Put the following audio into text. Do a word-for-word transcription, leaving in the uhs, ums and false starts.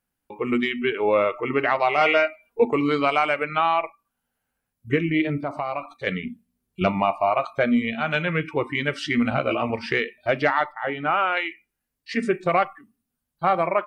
وكل دي وكل بدعة ضلالة وكل ذي ضلالة بالنار. قال لي أنت فارقتني، لما فارقتني أنا نمت وفي نفسي من هذا الأمر شيء، هجعت عيناي، شفت ركب، هذا الركب